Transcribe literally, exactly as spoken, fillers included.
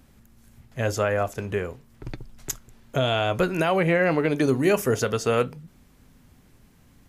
as I often do. Uh, but now we're here, and we're going to do the real first episode.